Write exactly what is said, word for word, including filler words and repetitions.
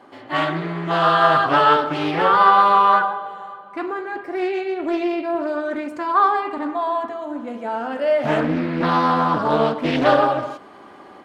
Emma Hapia. Kemana kriwi goris tai gramodo yayare. Emma Hapia.